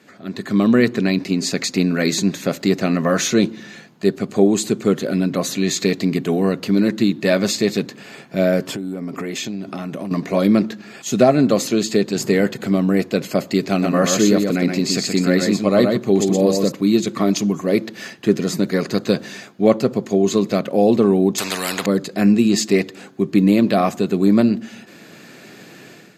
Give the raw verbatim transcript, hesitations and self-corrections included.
And to commemorate the nineteen sixteen Rising fiftieth anniversary, they proposed to put an industrial estate in Gweedore, a community devastated uh, through immigration and unemployment. So that industrial estate is there to commemorate that fiftieth anniversary of the nineteen sixteen Rising. What I proposed was that we as a council would write to the Risnageltata what the proposal that all the roads and the roundabouts in the estate would be named after the women